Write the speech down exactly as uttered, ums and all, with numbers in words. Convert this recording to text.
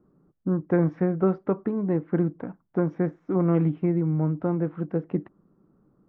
Entonces, dos toppings de fruta. Entonces, uno elige de un montón de frutas que tiene.